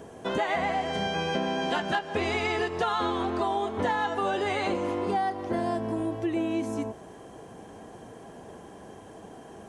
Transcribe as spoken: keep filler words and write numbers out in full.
Rattraper le temps qu'on t'a volé, y a que la complicité.